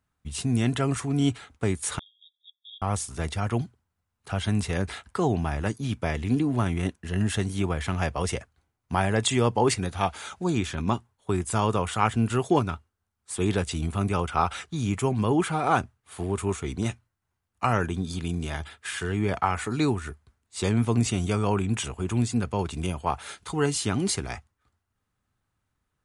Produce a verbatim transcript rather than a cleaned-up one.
女青年张淑妮被惨杀死在家中，她生前购买了一百零六万元人身意外伤害保险。买了巨额保险的她，为什么会遭到杀身之祸呢？随着警方调查，一桩谋杀案浮出水面。二零一零年十月二十六日，咸丰县一一零指挥中心的报警电话突然响起来。